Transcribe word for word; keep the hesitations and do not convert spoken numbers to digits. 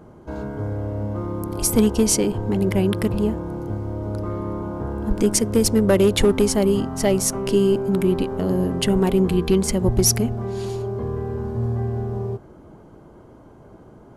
इस तरीके से मैंने ग्राइंड कर लिया। आप देख सकते हैं इसमें बड़े छोटे सारी साइज़ के इंग्रेडिएंट जो हमारे इंग्रेडिएंट्स है वो पिस गए।